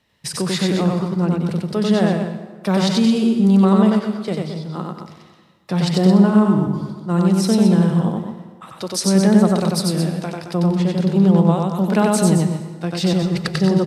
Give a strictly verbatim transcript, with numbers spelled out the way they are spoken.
Zkoušeli a ochutnali, protože každý vnímáme chutě jinak. Každému nám na něco jiného. A to, co jeden zapracuje, tak to může druhý milovat a obráceně. Takže já bych k němu